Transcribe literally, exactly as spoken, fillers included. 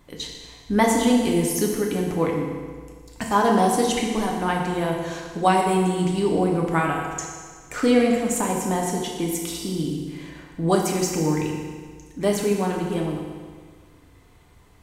Messaging is super important. Without a message, people have no idea why they need you or your product. Clear and concise message is key. What's your story? That's where you want to begin with.